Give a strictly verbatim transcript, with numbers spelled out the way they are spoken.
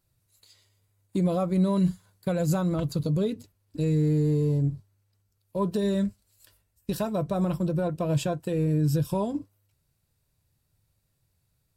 עם הרב ינון קלזן מארצות הברית. עוד שיחה, והפעם אנחנו נדבר על פרשת זכור.